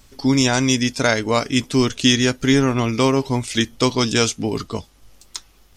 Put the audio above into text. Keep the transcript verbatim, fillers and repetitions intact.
Dopo alcuni anni di tregua, i turchi riaprirono il loro conflitto con gli Asburgo.